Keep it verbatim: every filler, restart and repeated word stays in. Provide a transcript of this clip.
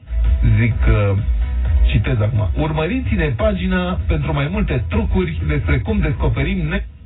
Zic, uh, citez acum, urmăriți-ne pagina pentru mai multe trucuri despre cum descoperim ne